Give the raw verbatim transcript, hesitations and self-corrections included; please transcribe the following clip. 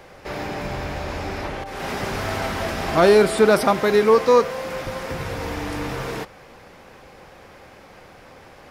Air sudah sampai di lutut.